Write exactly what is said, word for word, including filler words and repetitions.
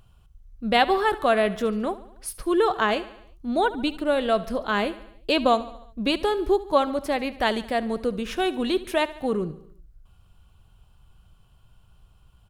ব্যবহার করার জন্য স্থূল আয়, মোট বিক্রয়লব্ধ আয় এবং বেতনভুক কর্মচারীর তালিকার মতো বিষয়গুলি ট্র্যাক করুন।